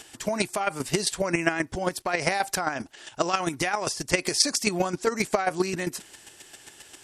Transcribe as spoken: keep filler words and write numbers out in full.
twenty-five of his twenty-nine points by halftime, allowing Dallas to take a sixty-one thirty-five lead into